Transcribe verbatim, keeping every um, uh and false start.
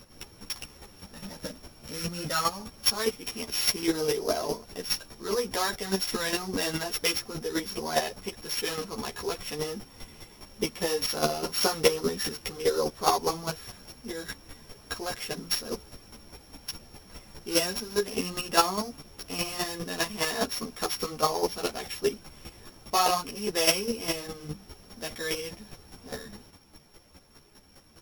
Amy doll. Sorry if you can't see really well. It's really dark in this room, and that's basically the reason why I picked this room to put my collection in, because uh, sun damage can be a real problem with your collection. So yeah, this is an Amy doll, and then I have some custom dolls that I've actually bought on eBay and decorated. They're